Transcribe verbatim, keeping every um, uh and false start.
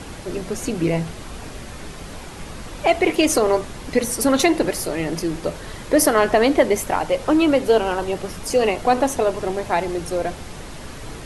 Impossibile. È perché sono, pers- sono cento persone innanzitutto, poi sono altamente addestrate. Ogni mezz'ora nella mia posizione, quanta strada potrò mai fare in mezz'ora?